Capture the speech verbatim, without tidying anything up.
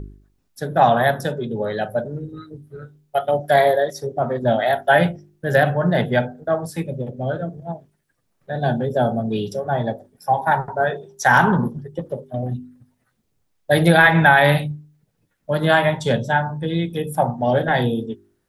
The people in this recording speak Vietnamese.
chứng tỏ là em chưa bị đuổi là vẫn vẫn ok đấy, chứ mà bây giờ em đấy, bây giờ em muốn nhảy việc cũng đâu xin được việc mới đâu đúng không, nên là bây giờ mà nghỉ chỗ này là khó khăn đấy, chán thì mình phải tiếp tục thôi. Đây như anh này, ôi như anh anh chuyển sang cái cái phòng mới này thì